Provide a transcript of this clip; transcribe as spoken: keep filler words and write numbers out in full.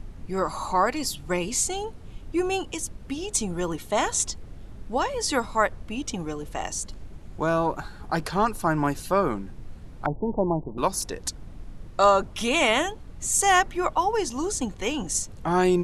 Your heart is racing? You mean it's beating really fast? Why is your heart beating really fast? Well, I can't find my phone. I think I might have lost it. Again? Seb, you're always losing things. I